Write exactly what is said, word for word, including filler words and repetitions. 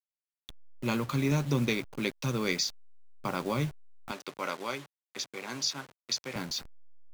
La localidad donde colectado es: Paraguay, Alto Paraguay, Esperanza, Esperanza.